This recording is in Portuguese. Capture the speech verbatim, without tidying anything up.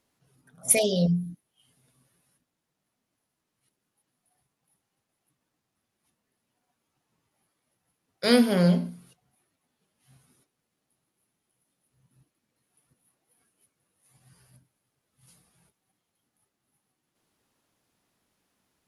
Sim. Uhum.